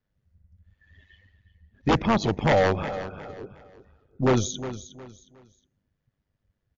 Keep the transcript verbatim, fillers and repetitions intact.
The Apostle Paul was, was